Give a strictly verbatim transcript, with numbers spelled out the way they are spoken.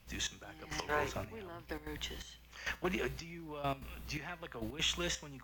do some backup vocals right. on the we album. We love the Rooches. What do you do? You um, do you have like a wish list when you